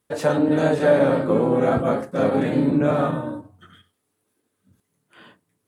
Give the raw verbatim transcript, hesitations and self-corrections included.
Chanda Jaya Gaura Bhakta Vrinda.